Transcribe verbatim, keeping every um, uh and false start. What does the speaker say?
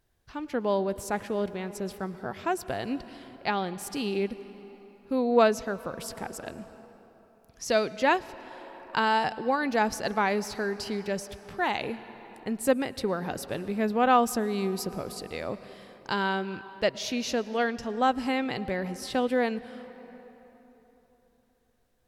comfortable with sexual advances from her husband, Alan Steed, who was her first cousin. So Jeff, uh, Warren Jeffs advised her to just pray and submit to her husband, because what else are you supposed to do? Um, that she should learn to love him and bear his children,